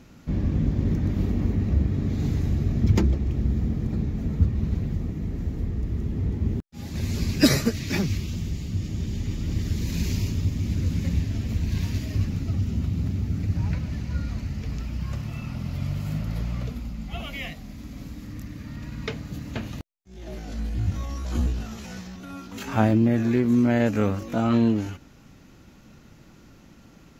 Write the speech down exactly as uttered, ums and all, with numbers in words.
finally मैं रोहतांग